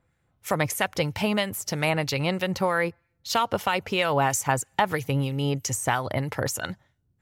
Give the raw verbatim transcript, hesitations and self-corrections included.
From accepting payments to managing inventory, Shopify P O S has everything you need to sell in person.